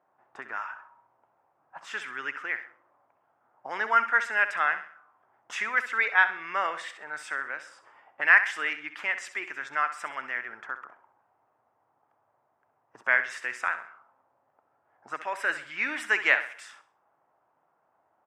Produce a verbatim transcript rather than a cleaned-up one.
to God. That's just really clear. Only one person at a time, two or three at most in a service, and actually you can't speak if there's not someone there to interpret. It's better to stay silent. And so Paul says, use the gift.